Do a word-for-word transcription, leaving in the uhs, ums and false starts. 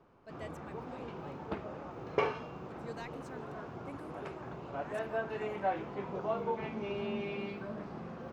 But that's my point. Like, if you're that concerned with her, then go to her.